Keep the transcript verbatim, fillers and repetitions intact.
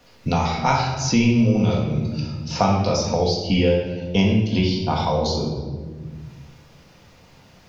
Nach achtzehn Monaten fand das Haustier endlich nach Hause.